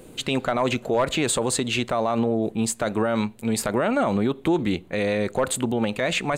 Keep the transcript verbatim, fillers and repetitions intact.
tem o canal de corte, é só você digitar lá no Instagram, no Instagram não, no YouTube, é, Cortes do Blumencast, mas